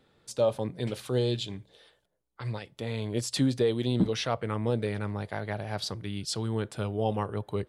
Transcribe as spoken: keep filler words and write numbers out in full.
stuff on in the fridge, and I'm like, dang, it's Tuesday. We didn't even go shopping on Monday, and I'm like, I gotta have something to eat. So we went to Walmart real quick,